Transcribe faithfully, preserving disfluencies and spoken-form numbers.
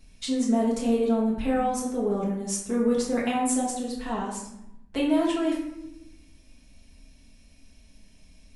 meditated on the perils of the wilderness through which their ancestors passed, they naturally